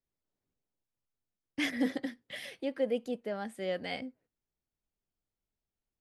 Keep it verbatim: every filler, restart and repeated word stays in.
よくできてますよね。